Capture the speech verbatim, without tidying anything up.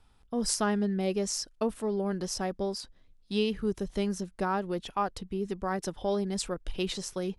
O Simon Magus, O forlorn disciples, ye who the things of God which ought to be the brides of holiness rapaciously,